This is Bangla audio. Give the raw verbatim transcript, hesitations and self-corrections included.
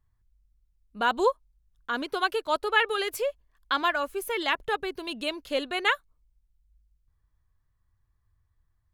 বাবু, আমি তোমাকে কতবার বলেছি আমার অফিসের ল্যাপটপে তুমি গেম খেলবে না?